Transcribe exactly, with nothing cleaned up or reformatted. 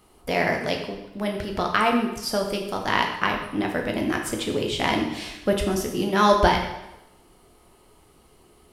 They're like, when people, I'm so thankful that I've never been in that situation, which most of you know, but